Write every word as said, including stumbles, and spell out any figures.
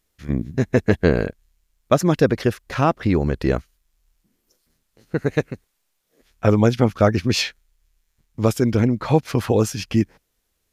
Was macht der Begriff Cabrio mit dir? Also manchmal frage ich mich, was in deinem Kopf vor sich geht.